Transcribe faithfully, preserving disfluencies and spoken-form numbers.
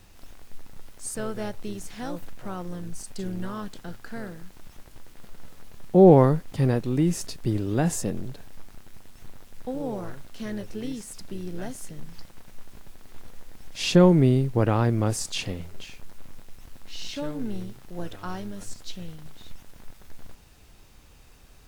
so that these health problems do not occur, or can at least be lessened, or can at least be lessened. Show me what I must change. Show me what I must change.